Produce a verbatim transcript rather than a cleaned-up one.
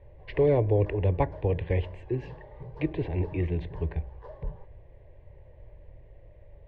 Steuerbord oder Backbord rechts ist, gibt es eine Eselsbrücke.